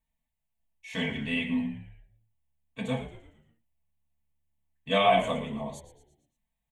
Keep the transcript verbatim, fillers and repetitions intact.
Schön gelegen. Bitte? Ja, Einfamilienhaus.